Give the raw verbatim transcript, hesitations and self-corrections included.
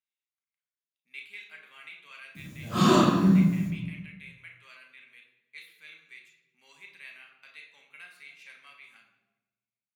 ਨਿਖਿਲ ਅਡਵਾਨੀ ਦੁਆਰਾ ਨਿਰਦੇਸ਼ਿਤ ਅਤੇ ਐਮੀ ਐਂਟਰਟੇਨਮੈਂਟ ਦੁਆਰਾ ਨਿਰਮਿਤ ਇਸ ਫਿਲਮ ਵਿੱਚ ਮੋਹਿਤ ਰੈਨਾ ਅਤੇ ਕੋਂਕਣਾ ਸੇਨ ਸ਼ਰਮਾ ਵੀ ਹਨ।